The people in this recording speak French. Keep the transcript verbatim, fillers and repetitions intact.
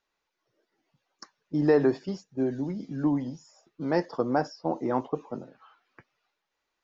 Il est le fils de Louis Louis, maître maçon et entrepreneur.